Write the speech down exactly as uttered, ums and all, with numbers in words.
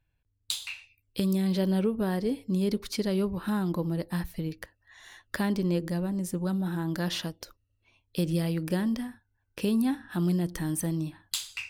Enyanja Narubaare niyo erikukirayo obuhango omuri Africa kandi neegabanizibwa amahanga ashatu erya Uganda, Kenya hamwe na Tanzania.